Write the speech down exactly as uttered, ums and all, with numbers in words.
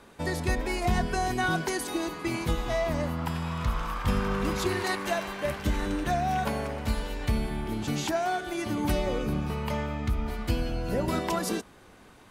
This could be heaven or this could be hell. Then she lit up the candle, she showed me the way. There were voices